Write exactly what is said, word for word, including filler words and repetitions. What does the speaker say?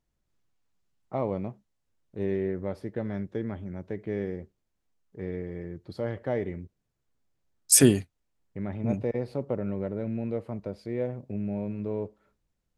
Ah, bueno. Eh, básicamente, imagínate que eh, tú sabes Skyrim. Sí. Mm. Imagínate eso, pero en lugar de un mundo de fantasía, un mundo